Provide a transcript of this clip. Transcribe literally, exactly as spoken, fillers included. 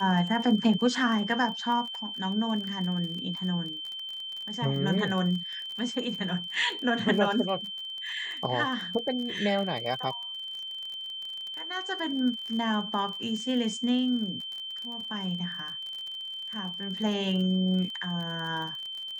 เอ่อถ้าเป็นเพลงผู้ชายก็แบบชอบของน้องนนท์ค่ะนนท์อินทนนท์ไม่ใช่อืนนทนนมท์ไม่ใช่อินทนนท์นนทนนท์อ๋อค่ะเขาเป็นแนวไหนอะครับก็น่าจะเป็นแนว pop easy listening ทั่วไปนะคะค่ะเป็นเพลงเอ่อ